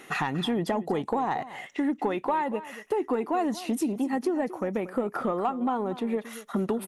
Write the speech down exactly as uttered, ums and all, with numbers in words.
韩剧叫《鬼怪》，就是鬼怪的，对鬼怪的取景地，它就在魁北克，可浪漫了，就是很多